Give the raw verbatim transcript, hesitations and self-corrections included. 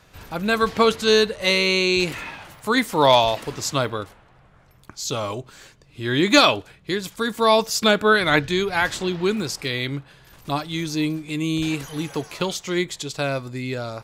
I've never posted a free-for-all with the sniper. So, here you go. Here's a free-for-all with the sniper, and I do actually win this game. Not using any lethal kill streaks, just have the uh,